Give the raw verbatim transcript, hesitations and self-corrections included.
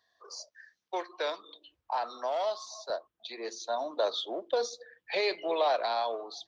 Portanto, a nossa direção das U P As regulará os